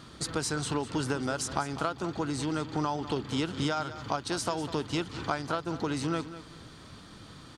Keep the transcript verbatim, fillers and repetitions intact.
pe sensul opus de mers, a intrat în coliziune cu un autotir, iar acest autotir a intrat în coliziune